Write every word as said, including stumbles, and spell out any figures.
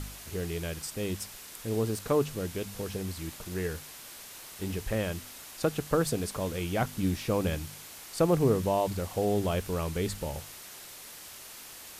here in the United States and was his coach for a good portion of his youth career. In Japan, such a person is called a Yakyu Shonen, someone who revolves their whole life around baseball.